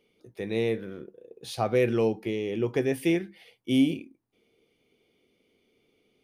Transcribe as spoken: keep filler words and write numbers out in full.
tener, saber lo que, lo que decir y